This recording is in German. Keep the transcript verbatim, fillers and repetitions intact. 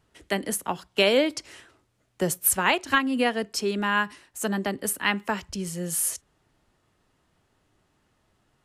dann ist auch Geld das zweitrangigere Thema, sondern dann ist einfach dieses